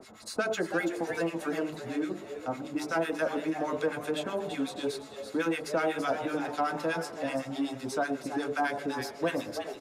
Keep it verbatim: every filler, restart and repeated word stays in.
such a grateful thing for him to do. Um, he decided that would be more beneficial. He was just really excited about doing the contest, and he decided to give back his winnings.